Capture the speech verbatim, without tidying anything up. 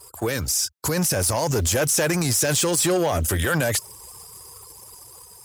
Quince. Quince has all the jet-setting essentials you'll want for your next